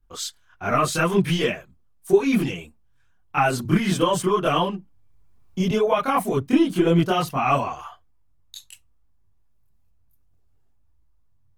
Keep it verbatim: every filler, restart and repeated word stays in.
around seven p m for evening. As breeze don't slow down, e dey waka for three kilometers per hour.